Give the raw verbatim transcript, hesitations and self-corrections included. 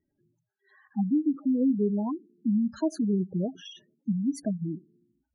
À deux écuries de là, il entra sous une porche, il disparut.